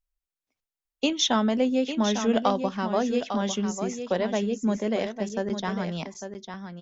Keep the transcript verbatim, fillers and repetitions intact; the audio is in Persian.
این شامل یک ماژول آب و هوا، یک ماژول زیستکره و یک مدل اقتصاد جهانی است.